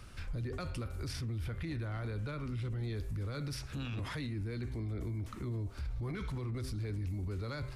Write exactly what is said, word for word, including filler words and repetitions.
هذه أطلق اسم الفقيدة على دار الجمعيات برادس. نحيي ذلك ونكبر مثل هذه المبادرات.